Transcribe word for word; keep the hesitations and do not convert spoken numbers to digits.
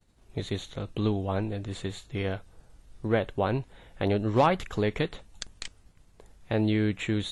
This is the blue one, and this is the uh, red one. And you right click it, and you choose